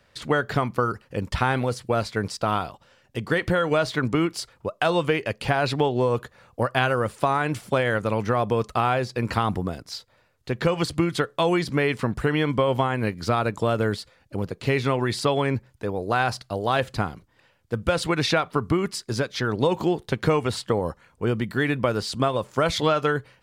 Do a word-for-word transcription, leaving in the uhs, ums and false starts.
wear comfort and timeless Western style. A great pair of Western boots will elevate a casual look or add a refined flair that'll draw both eyes and compliments. Tecovas boots are always made from premium bovine and exotic leathers, and with occasional resoling, they will last a lifetime. The best way to shop for boots is at your local Tecovas store, where you'll be greeted by the smell of fresh leather